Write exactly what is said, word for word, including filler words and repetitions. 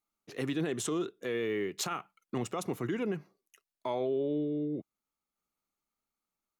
at vi i den her episode øh, tager nogle spørgsmål fra lytterne, og